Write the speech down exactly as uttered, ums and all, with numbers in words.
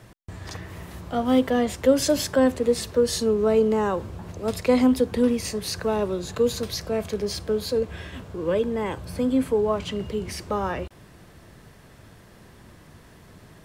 Alright guys, go subscribe to this person right now. Let's get him to thirty subscribers. Go subscribe to this person right now. Thank you for watching. Peace. Bye.